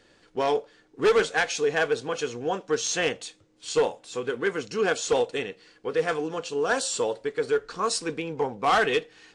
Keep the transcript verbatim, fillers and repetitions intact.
Well, rivers actually have as much as one percent salt. So the rivers do have salt in it, but they have much less salt because they're constantly being bombarded